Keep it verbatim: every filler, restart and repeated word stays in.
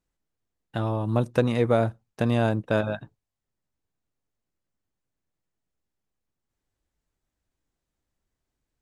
اه، امال التانية ايه بقى؟ التانية انت.